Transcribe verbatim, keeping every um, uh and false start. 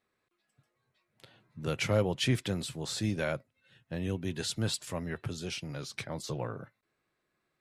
The tribal chieftains will see that, and you'll be dismissed from your position as councillor.